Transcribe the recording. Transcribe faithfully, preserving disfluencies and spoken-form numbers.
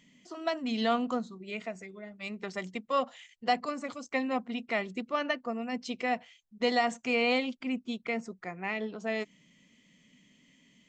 Es un mandilón con su vieja seguramente, o sea, el tipo da consejos que él no aplica, el tipo anda con una chica de las que él critica en su canal, o sea,